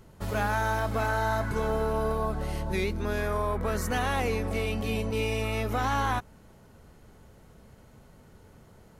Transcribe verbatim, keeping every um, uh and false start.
Про бабло, ведь мы оба знаем, деньги не важны.